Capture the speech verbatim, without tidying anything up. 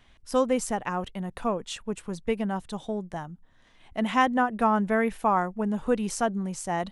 So they set out in a coach which was big enough to hold them, and had not gone very far when the hoodie suddenly said,